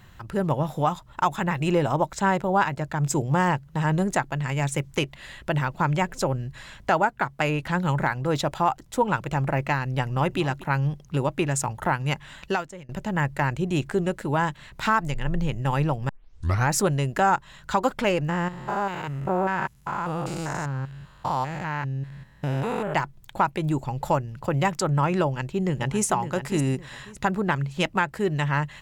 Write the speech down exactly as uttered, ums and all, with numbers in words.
เพื่อนบอกว่าโหเอาขนาดนี้เลยเหรอบอกใช่เพราะว่าอาชญากรรมสูงมากนะคะเนื่องจากปัญหายาเสพติดปัญหาความยากจนแต่ว่ากลับไปครั้งหลังๆโดยเฉพาะช่วงหลังไปทำรายการอย่างน้อยปีละครั้งหรือว่าปีละสองครั้งเนี่ยเราจะเห็นพัฒนาการที่ดีขึ้นก็คือว่าภาพอย่างนั้นมันเห็นน้อยลงมากนะคะส่วนหนึ่งก็เขาก็เคลมนะเพราะว่าการดับความเป็นอยู่ของคนคนยากจนน้อยลงอันที่หนึ่งอันที่สองก็คือท่านผู้นำเฮียบมากขึ้นนะคะ